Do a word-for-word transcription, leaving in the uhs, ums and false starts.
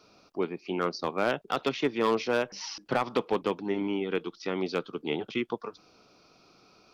wpływy finansowe, a to się wiąże z prawdopodobnymi redukcjami zatrudnienia, czyli po prostu